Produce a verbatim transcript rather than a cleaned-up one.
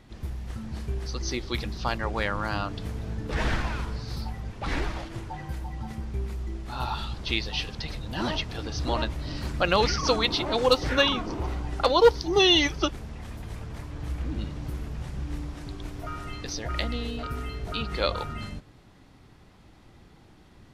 So let's see if we can find our way around. Ah, oh, jeez, I should have taken an allergy pill this morning. My nose is so itchy. I want to sneeze. I want to sneeze. Hmm. Is there any eco?